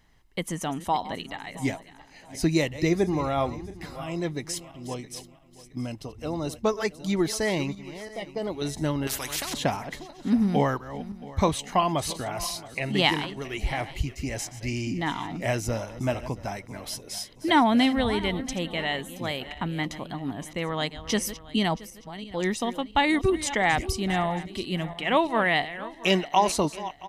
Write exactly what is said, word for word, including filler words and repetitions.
it's his own fault that he dies. Yeah. So yeah, David Morrell kind of exploits mental illness, but like you were saying, back then it was known as like shell shock mm-hmm. or post-trauma stress, and they yeah. didn't really have P T S D no. as a medical diagnosis. No, and they really didn't take it as like a mental illness. They were like, just, you know, pull yourself up by your bootstraps, you know, get, you know, get over it. And also,